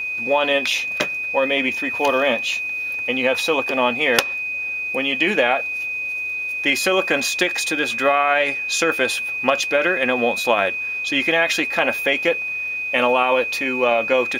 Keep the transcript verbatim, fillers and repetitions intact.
one inch or maybe three quarter inch, and you have silicone on here, when you do that, the silicone sticks to this dry surface much better and it won't slide. So you can actually kind of fake it and allow it to uh, go to